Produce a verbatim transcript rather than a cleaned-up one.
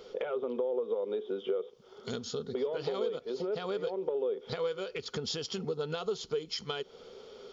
thousand dollars on this is just absolutely beyond but however, belief, isn't it? However, beyond belief. However, it's consistent with another speech made